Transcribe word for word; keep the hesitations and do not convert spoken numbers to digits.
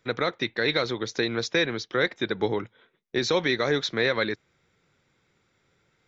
praktika igasuguste investeerimisprojektide puhul ei sobi kahjuks meie valitsusele.